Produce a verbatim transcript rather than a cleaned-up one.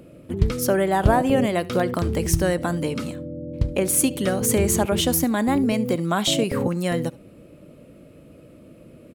sobre la radio en el actual contexto de pandemia. El ciclo se desarrolló semanalmente en mayo y junio del dos mil veinte.